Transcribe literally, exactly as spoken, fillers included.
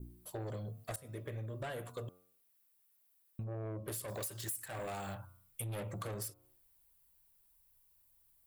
foram, assim, dependendo da época, como o pessoal gosta de escalar em épocas